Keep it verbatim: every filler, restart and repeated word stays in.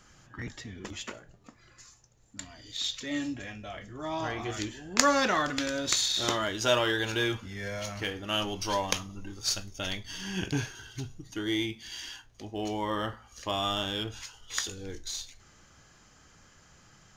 Grade two, you start. I stand and I draw. Very good, dude. Right, Artemis. Alright, is that all you're going to do? Yeah. Okay, then I will draw and I'm going to do the same thing. Three, four, five, six.